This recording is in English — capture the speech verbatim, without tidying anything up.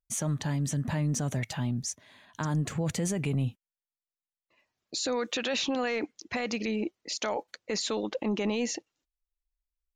sometimes and pounds other times. And what is a guinea? So traditionally, pedigree stock is sold in guineas.